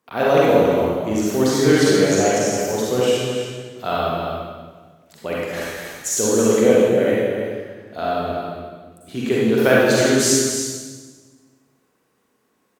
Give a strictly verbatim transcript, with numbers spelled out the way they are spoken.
I like him. He's a force user, so he has access to force push. Um, like, still really good, right? Um, he can defend his troops